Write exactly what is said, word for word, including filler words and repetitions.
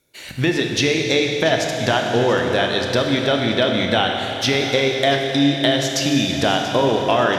Visit J A fest dot org. That is w w w dot jafest dot org.